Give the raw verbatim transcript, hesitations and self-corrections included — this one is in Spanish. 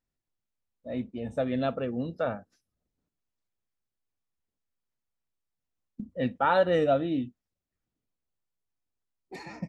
Ahí piensa bien la pregunta. El padre de David.